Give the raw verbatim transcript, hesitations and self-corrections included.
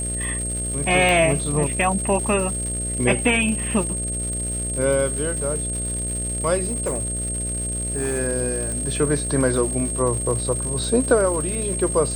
Muitos, é, muitos acho que é um pouco... É tenso. É verdade. Mas então... É, deixa eu ver se tem mais algum para passar para você. Então é a origem que eu passei